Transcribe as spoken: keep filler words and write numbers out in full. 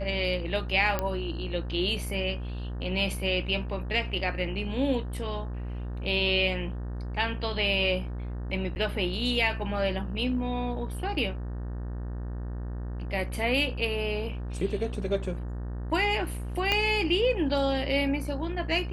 eh, lo que hago y, y lo que hice en ese tiempo en práctica. Aprendí mucho, eh, tanto de, de mi profe guía como de los mismos usuarios. ¿Cachai? Eh, sí, te cacho, te cacho. Fue, fue lindo, eh, mi segunda práctica.